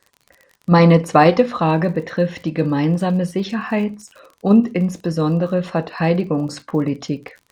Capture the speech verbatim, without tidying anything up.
Meine zweite Frage betrifft die gemeinsame Sicherheits- und insbesondere Verteidigungspolitik.